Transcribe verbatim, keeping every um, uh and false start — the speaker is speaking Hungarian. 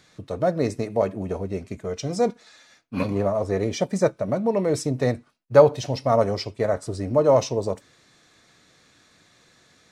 tudtad megnézni, vagy úgy, ahogy én kikölcsönzöd. De nyilván azért én sem fizettem, megmondom őszintén, de ott is most már nagyon sok ilyen exkluzív magyar sorozat